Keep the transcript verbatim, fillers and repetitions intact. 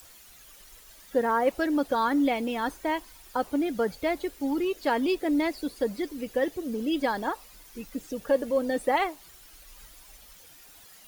कराए पर मकान लैने आस्तै अपने बजटै च पूरी चाल्ली कन्नै सुसज्जत विकल्प मिली जाना इक सुखद बोनस ऐ।